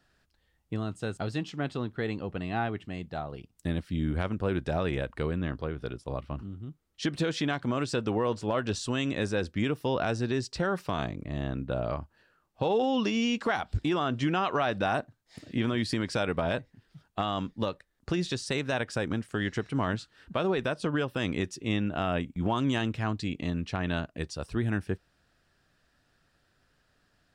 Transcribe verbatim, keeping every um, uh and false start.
Elon says, I was instrumental in creating OpenAI, which made DALL-E. And if you haven't played with DALL-E yet, go in there and play with it. It's a lot of fun. Mm-hmm. Shibatoshi Nakamoto said the world's largest swing is as beautiful as it is terrifying. And uh, holy crap. Elon, do not ride that, even though you seem excited by it. Um, look, please just save that excitement for your trip to Mars. By the way, that's a real thing. It's in uh, Guangyang County in China. It's a three hundred fifty